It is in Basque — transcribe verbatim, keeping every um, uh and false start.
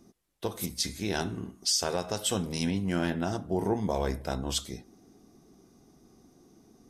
Toki txikian, zaratatxo niminoena burrunba baita noski.